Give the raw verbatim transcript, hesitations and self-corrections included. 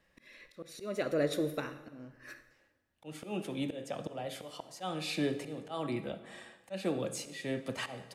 从实用角度来出发，嗯，从实用主义的角度来说，好像是挺有道理的，但是我其实不太